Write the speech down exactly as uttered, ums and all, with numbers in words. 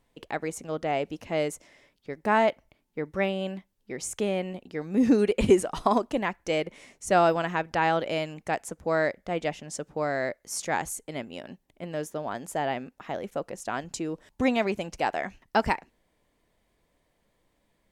every single day, because your gut, your brain, your skin, your mood is all connected. So I want to have dialed in gut support, digestion support, stress, and immune. And those are the ones that I'm highly focused on to bring everything together. Okay.